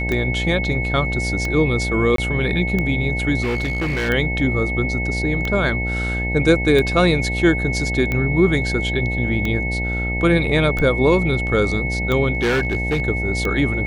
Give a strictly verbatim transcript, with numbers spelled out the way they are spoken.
The enchanting countess's illness arose from an inconvenience resulting from marrying two husbands at the same time, and that the Italian's cure consisted in removing such inconvenience. But in Anna Pavlovna's presence, no one dared to think of this or even